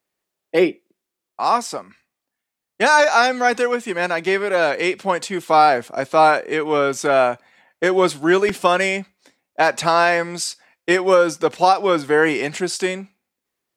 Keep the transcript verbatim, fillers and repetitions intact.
Eight. Awesome. Yeah, I, I'm right there with you, man. I gave it a eight point two five. I thought it was uh, it was really funny at times. It was the plot was very interesting.